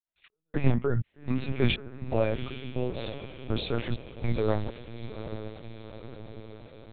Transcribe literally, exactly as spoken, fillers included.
Amber, insufficient, black, bolts, or surface, and